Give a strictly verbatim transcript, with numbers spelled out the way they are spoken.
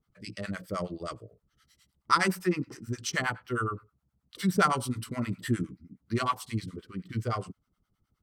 at the N F L level. I think the chapter two thousand twenty-two, the offseason between two thousand